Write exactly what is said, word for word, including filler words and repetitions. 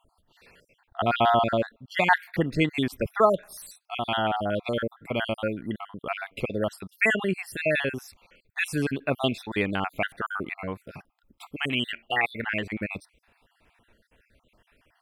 Uh, Jack continues the threats. Uh, they're gonna, you know, uh, kill the rest of the family, he says. This is eventually enough after, you know, twenty agonizing minutes.